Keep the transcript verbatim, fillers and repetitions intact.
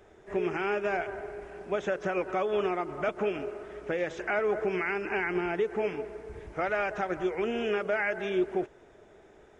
هذا وستلقون ربكم فيسألكم عن أعمالكم فلا ترجعن بعدي كفرا